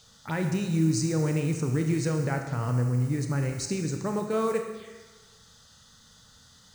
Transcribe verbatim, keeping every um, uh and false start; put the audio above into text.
I D U Z O N E for riduzone dot com, and when you use my name Steve as a promo code,